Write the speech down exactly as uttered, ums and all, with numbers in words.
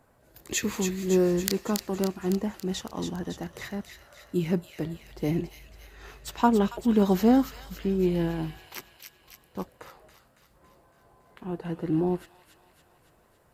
شوفوا الكارطون اللي عنده ما شاء الله، هذا تاع الكخاب يهبل تاني سبحان الله. كولور فيغ في توب. عاود هذا الموف